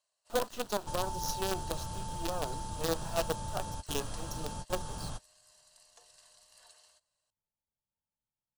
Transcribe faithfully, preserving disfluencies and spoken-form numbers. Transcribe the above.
Portraits of Monsieur Castiglione may have had a practically intimate purpose.